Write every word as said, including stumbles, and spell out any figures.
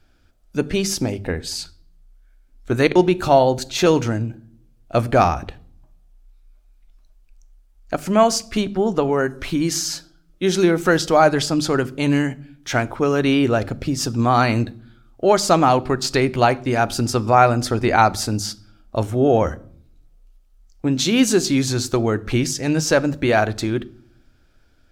the peacemakers, for they will be called children of God. Now, for most people, the word peace usually refers to either some sort of inner tranquility, like a peace of mind, or some outward state like the absence of violence or the absence of war. When Jesus uses the word peace in the seventh beatitude,